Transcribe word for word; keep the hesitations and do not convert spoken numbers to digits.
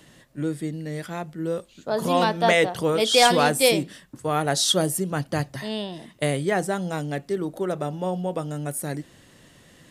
Le vénérable choisi grand maître choisi. Voilà, choisi ma tata. Mm. Eh, yaza nganga te lokola ba momo ba nganga sali.